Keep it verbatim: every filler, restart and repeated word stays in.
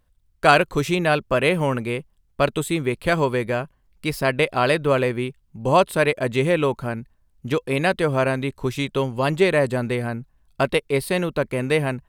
ਘਰ ਖੁਸ਼ੀ ਨਾਲ ਭਰੇ ਹੋਣਗੇ, ਪਰ ਤੁਸੀਂ ਵੇਖਿਆ ਹੋਵੇਗਾ ਕਿ ਸਾਡੇ ਆਲੇ ਦੁਆਲੇ ਵੀ ਬਹੁਤ ਸਾਰੇ ਅਜਿਹੇ ਲੋਕ ਹਨ ਜੋ ਇਨ੍ਹਾਂ ਤਿਉਹਾਰਾਂ ਦੀ ਖੁਸ਼ੀ ਤੋਂ ਵਾਂਝੇ ਰਹਿ ਜਾਂਦੇ ਹਨ ਅਤੇ ਇਸੇ ਨੂੰ ਤਾਂ ਕਹਿੰਦੇ ਹਨ